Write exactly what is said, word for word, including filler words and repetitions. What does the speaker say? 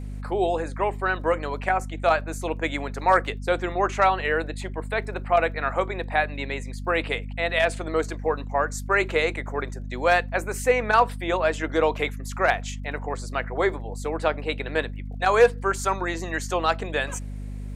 Cool, his girlfriend Brooke Nowakowski thought this little piggy went to market. So through more trial and error, the two perfected the product and are hoping to patent the amazing spray cake. And as for the most important part, spray cake, according to the duet, has the same mouthfeel as your good old cake from scratch. And of course, it's microwavable, so we're talking cake in a minute, people. Now if, for some reason, you're still not convinced,